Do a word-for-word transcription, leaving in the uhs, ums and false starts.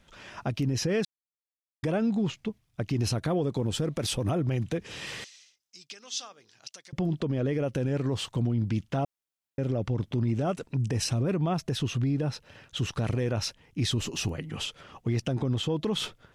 a quienes es gran gusto, a quienes acabo de conocer personalmente y que no saben hasta qué punto me alegra tenerlos como invitados, tener la oportunidad de saber más de sus vidas, sus carreras y sus sueños. Hoy están con nosotros